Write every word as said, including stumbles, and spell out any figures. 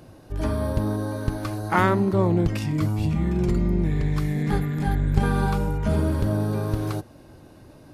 I'm gonna keep you